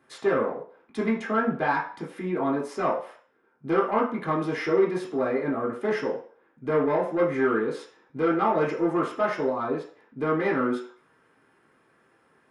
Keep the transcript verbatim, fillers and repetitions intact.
sterile, to be turned back to feed on itself. Their art becomes a showy display and artificial, their wealth luxurious, their knowledge over-specialized, their manners